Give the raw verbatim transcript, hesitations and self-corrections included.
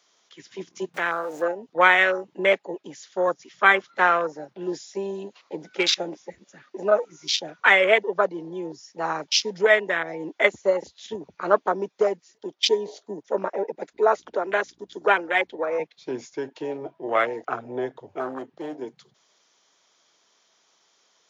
is fifty thousand, while NECO is forty-five thousand. Lucy Education Center. It's not easy, sure. I heard over the news that children that are in S S two are not permitted to change school from a, a particular school to another school to go and write W A E C. She's taking W A E C and NECO, and we pay the two.